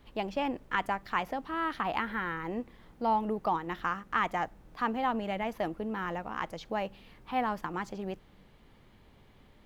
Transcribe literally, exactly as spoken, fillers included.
อย่างเช่นอาจจะขายเสื้อผ้าขายอาหารลองดูก่อนนะคะอาจจะทำให้เรามีรายได้เสริมขึ้นมาแล้วก็อาจจะช่วยให้เราสามารถใช้ชีวิต